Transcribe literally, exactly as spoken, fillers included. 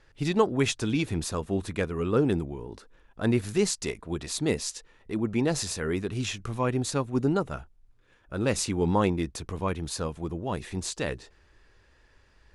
He did not wish to leave himself altogether alone in the world, and if this Dick were dismissed, it would be necessary that he should provide himself with another, unless he were minded to provide himself with a wife instead.